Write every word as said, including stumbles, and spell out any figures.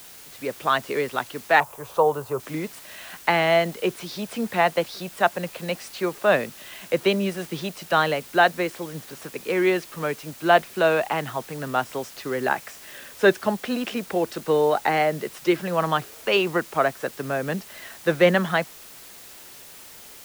to be applied to areas like your back, your shoulders, your glutes. And it's a heating pad that heats up and it connects to your phone. It then uses the heat to dilate blood vessels in specific areas, promoting blood flow and helping the muscles to relax. So it's completely portable, and it's definitely one of my favorite products at the moment. The Venom Hyper